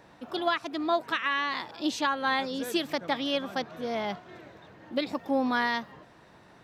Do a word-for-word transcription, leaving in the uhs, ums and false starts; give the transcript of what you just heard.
كل واحد بموقعه إن شاء الله يصير في التغيير بالحكومة.